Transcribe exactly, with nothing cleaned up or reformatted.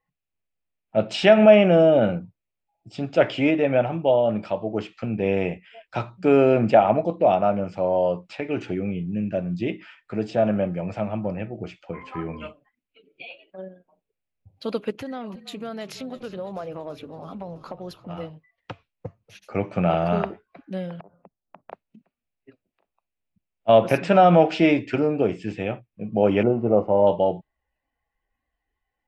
아, 치앙마이는 진짜 기회 되면 한번 가보고 싶은데 가끔 이제 아무것도 안 하면서 책을 조용히 읽는다든지 그렇지 않으면 명상 한번 해보고 싶어요, 조용히. 음, 저도 베트남 주변에 친구들이 너무 많이 가가지고 한번 가보고 싶은데. 아, 그렇구나. 그, 네. 어, 베트남 혹시 들은 거 있으세요? 뭐 예를 들어서 뭐